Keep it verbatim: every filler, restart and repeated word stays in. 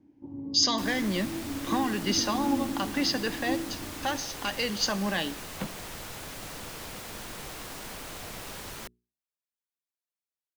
Son règne prend le décembre après sa défaite face à El Samouraï.